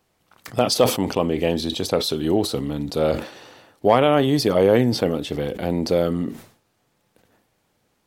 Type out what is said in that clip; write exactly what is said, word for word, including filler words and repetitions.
that stuff from Columbia Games is just absolutely awesome. And uh, why don't I use it? I own so much of it. And um,